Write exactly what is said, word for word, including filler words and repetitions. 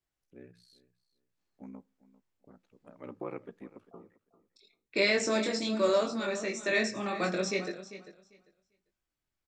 tres, uno, cuatro. Bueno, ¿me lo puedo repetir, por favor? Que es ocho cinco dos, nueve seis tres, uno cuatro siete.